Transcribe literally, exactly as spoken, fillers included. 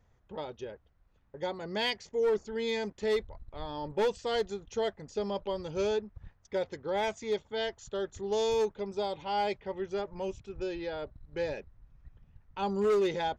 project. I got my Max four three M tape on both sides of the truck and some up on the hood. It's got the grassy effect, starts low, comes out high, covers up most of the uh, bed. I'm really happy